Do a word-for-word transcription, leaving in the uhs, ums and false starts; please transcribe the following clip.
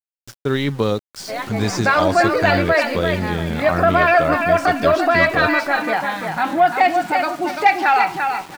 three books. And this is also kind of explained in Army of Darkness that there's three books.